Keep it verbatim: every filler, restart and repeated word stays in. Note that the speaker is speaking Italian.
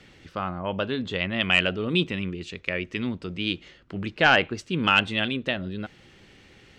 fa una roba del genere, ma è la Dolomiten invece che ha ritenuto di pubblicare queste immagini all'interno di una